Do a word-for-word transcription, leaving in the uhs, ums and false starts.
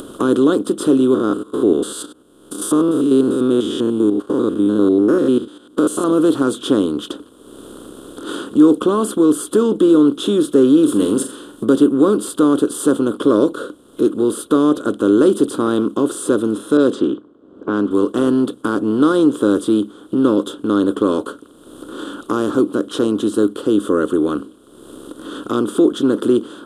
I'd like to tell you about the course. Some of the information you'll probably know already, but some of it has changed. Your class will still be on Tuesday evenings, but it won't start at seven o'clock. It will start at the later time of seven thirty, and will end at nine thirty, not nine o'clock. I hope that change is okay for everyone. Unfortunately,